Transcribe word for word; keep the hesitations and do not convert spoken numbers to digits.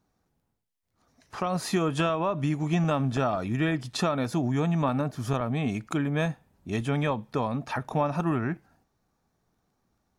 프랑스 여자와 미국인 남자, 유레일 기차 안에서 우연히 만난 두 사람이 이끌림에 예정이 없던 달콤한 하루를